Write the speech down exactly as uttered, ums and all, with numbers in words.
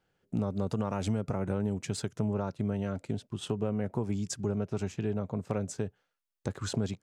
Na, na to narážíme pravidelně, určitě se k tomu vrátíme nějakým způsobem jako víc, budeme to řešit i na konferenci. Tak už jsme říkali,